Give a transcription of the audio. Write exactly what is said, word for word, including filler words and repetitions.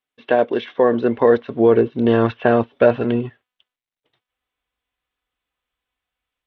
established forms and parts of what is now South Bethany.